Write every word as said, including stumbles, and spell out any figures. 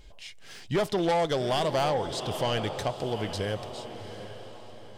You have to log a lot of hours to find a couple of examples.